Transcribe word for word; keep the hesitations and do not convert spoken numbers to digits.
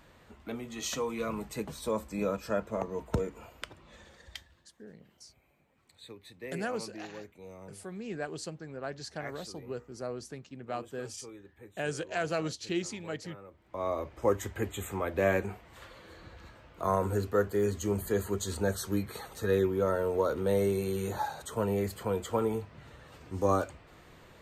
Let me just show y'all. I'm gonna take this off the uh, tripod real quick. Experience. So today, and that I'm was gonna be working on. For me, that was something that I just kind of wrestled with as I was thinking about this. As as I was chasing my two. A uh, portrait picture for my dad. Um, his birthday is June fifth, which is next week. Today we are in what, May twenty-eighth, twenty twenty. But